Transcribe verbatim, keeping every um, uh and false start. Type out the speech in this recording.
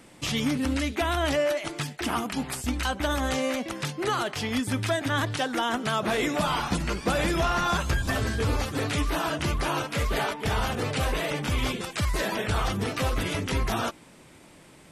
शीर निगाहें, चाबुक सी अदाएं, ना चीज पे ना चलाना भाई वाह भाई वाह। बंदूक दिखा दिखा के क्या प्यार करेगी, चेहरा भी कभी दिखा